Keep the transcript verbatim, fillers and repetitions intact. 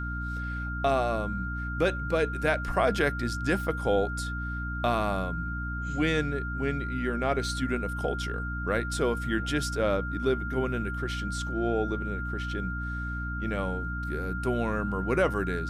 Um, but but that project is difficult um, when when you're not a student of culture, right? So if you're just uh, you live going into Christian school, living in a Christian, you know, uh, dorm or whatever it is,